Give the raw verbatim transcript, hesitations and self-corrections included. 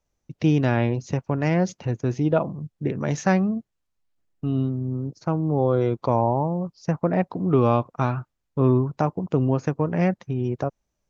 i tê này, Cellphone S, thế giới di động, điện máy xanh. Ừm, xong rồi có Cellphone S cũng được. À, ừ, tao cũng từng mua Cellphone S thì tao